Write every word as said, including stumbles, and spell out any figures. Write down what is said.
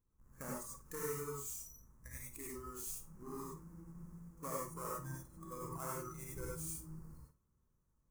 have potatoes, painkillers, wood, love ramen, love iodine,